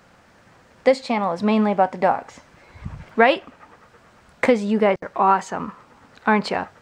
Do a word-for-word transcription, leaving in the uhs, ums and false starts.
This channel is mainly about the dogs. Right? Because you guys are awesome, aren't ya?